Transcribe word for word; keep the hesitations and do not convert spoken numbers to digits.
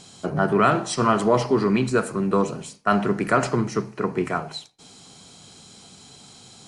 Hàbitat natural són els boscos humits de frondoses, tant tropicals com subtropicals.